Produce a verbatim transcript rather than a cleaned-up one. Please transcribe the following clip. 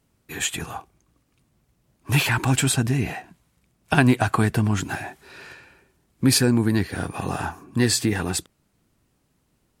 Ještilo. Nechápal, čo sa deje. Ani ako je to možné. Myseľ mu vynechávala, nestíhala.